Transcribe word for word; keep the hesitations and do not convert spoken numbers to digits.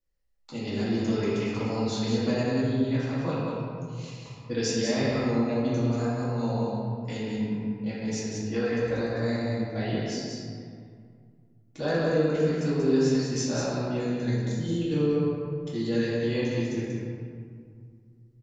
en el ámbito de que es como un sueño para mí ir a Japón, ¿no? Pero si ya es como un ámbito más como en mi, en mi sentido de estar acá en el país, claro, la idea perfecta podría ser quizás un viaje tranquilo, que ya despierte y esté